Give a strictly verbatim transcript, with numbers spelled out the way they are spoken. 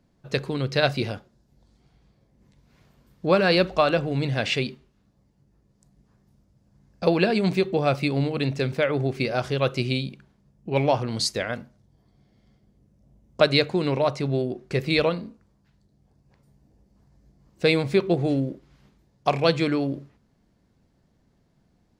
تكون تافهة ولا يبقى له منها شيء، أو لا ينفقها في أمور تنفعه في آخرته، والله المستعان. قد يكون الراتب كثيرا فينفقه الرجل